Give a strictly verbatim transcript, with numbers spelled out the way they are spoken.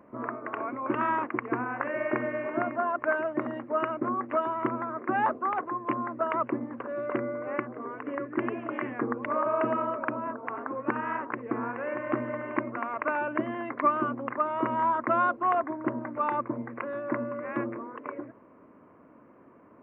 Quando nasce a areia da pele, quando passa, todo mundo a piseia. Quando eu vinha do morro, quando nasce a areia da pele, quando passa, todo mundo a piseia.